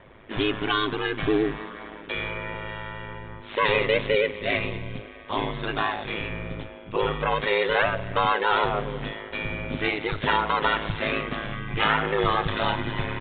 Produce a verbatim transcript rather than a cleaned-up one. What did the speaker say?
d'y prendre goût. C'est décidé, on se marie pour trouver le bonheur. C'est dire ça va marcher, car nous en sommes